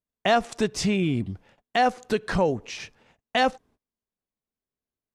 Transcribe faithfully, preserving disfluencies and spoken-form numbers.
F the team. F the coach. F